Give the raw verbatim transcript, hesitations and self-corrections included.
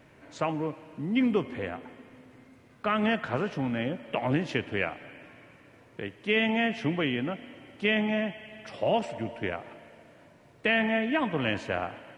sam로 닝도 패야 강에 가서 중내 당신 셔토야 갱에 중보이는 갱에 초수 주토야 땡에 양도len사